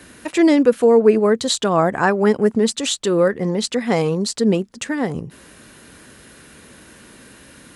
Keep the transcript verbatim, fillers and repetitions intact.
Afternoon before we were to start, I went with Mister Stewart and Mister Haynes to meet the train.